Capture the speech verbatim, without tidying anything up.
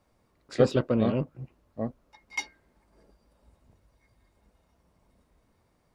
Ska jag släppa ner den? Ja.